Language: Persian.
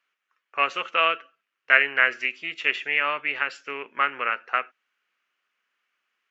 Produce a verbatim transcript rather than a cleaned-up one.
پاسخ داد: در این نزدیکی چشمه آبی هست و من مرتب